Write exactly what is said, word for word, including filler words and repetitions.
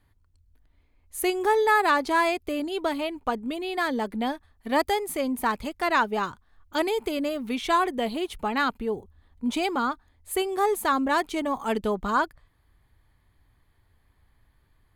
સિંઘલના રાજાએ તેની બહેન પદ્મિનીના લગ્ન રતન સેન સાથે કરાવ્યા અને તેને વિશાળ દહેજ પણ આપ્યું, જેમાં સિંઘલ સામ્રાજ્યનો અડધો ભાગ